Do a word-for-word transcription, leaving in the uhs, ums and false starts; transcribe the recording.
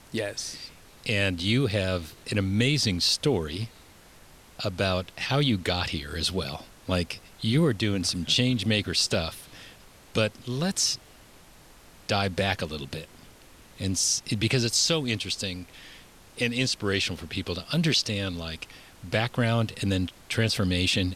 Yes. And you have an amazing story about how you got here as well. Like, you are doing some change maker stuff, but let's dive back a little bit, and because it's so interesting and inspirational for people to understand, like, background and then transformation